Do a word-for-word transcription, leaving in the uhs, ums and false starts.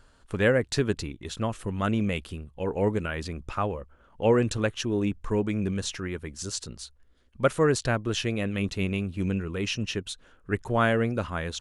for their activity is not for money-making or organizing power or intellectually probing the mystery of existence, but for establishing and maintaining human relationships requiring the highest